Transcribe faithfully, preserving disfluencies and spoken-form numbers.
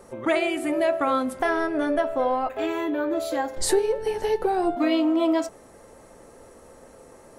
raising their fronds, stand on the floor and on the shelf. Sweetly they grow, bringing us